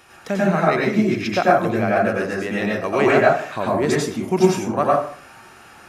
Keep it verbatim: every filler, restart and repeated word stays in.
تنها رێگەی هێشتا ئەو دەنگانە بەدەستبێنێت ئەوەیە هەڵوێستی قورس و ڕەت